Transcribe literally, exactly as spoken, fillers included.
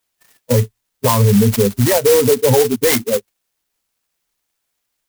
like Donovan Mitchell. So, yeah, there was like the whole debate. Like,